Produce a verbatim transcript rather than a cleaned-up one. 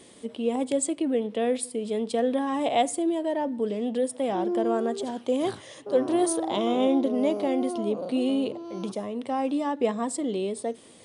किया है। जैसे कि विंटर सीजन चल रहा है, ऐसे में अगर आप वुलन ड्रेस तैयार करवाना चाहते हैं तो dress and neck and sleeve की डिजाइन का आइडिया आप यहाँ से ले सकते हैं।